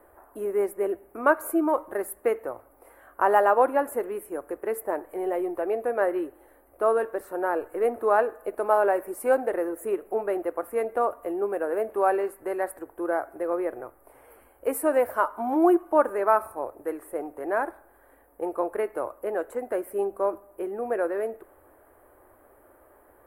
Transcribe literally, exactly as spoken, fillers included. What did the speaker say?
y desde el máximo respeto a la labor y al servicio que prestan en el Ayuntamiento de Madrid todo el personal eventual, he tomado la decisión de reducir un veinte por ciento el número de eventuales de la estructura de Gobierno. Eso deja muy por debajo del centenar, en concreto en ochenta y cinco, el número de eventuales.